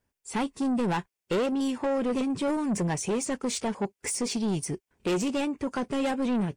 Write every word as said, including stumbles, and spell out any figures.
最近では、エイミー・ホールデン・ジョーンズが制作したフォックスシリーズ、レジデント型破りの